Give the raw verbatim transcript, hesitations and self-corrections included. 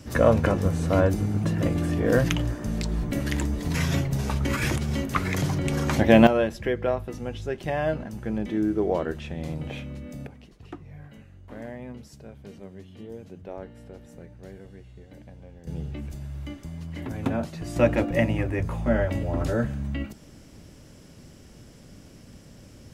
gunk on the sides of the tanks here. Okay, now that I scraped off as much as I can, I'm gonna do the water change. Bucket here. Aquarium stuff is over here, the dog stuff's like right over here and underneath. Try not to suck up any of the aquarium water.